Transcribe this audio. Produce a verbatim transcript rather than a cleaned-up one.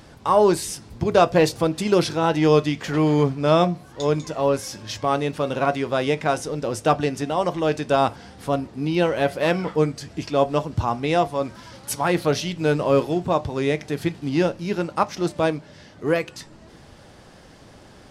Aus Budapest von Tilos Radio, die Crew, ne? Und aus Spanien von Radio Vallecas und aus Dublin sind auch noch Leute da von Near F M und ich glaube noch ein paar mehr von zwei verschiedenen Europa-Projekte finden hier ihren Abschluss beim Wrecked